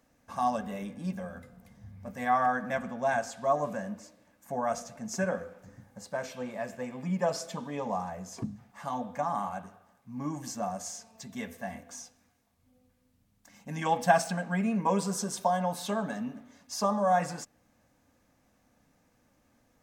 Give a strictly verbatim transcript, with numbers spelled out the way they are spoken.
holiday either, but they are nevertheless relevant for us to consider, especially as they lead us to realize how God moves us to give thanks. In the Old Testament reading, Moses' final sermon summarizes